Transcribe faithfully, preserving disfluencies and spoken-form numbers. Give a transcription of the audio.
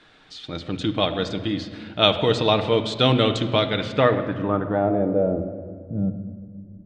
That's from Tupac, rest in peace. Uh, of course, a lot of folks don't know Tupac got to start with Digital Underground, and uh,